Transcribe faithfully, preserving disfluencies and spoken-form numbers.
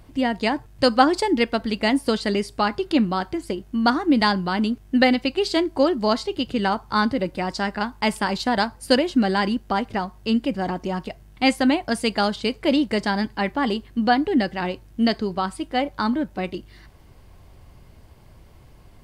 दिया गया तो बहुजन रिपब्लिकन सोशलिस्ट पार्टी के माध्यम से महामिनाल माइनिंग बेनिफिकेशन कोल वॉशरी के खिलाफ आंदोलन किया जाएगा। ऐसा इशारा सुरेश मल्लारी पाइकराव इनके द्वारा दिया गया। इस समय उसे गाँव शेतकरी गजानन अडपाले, बंडू नगराळे, नथू वासीकर, अमृत पट्टी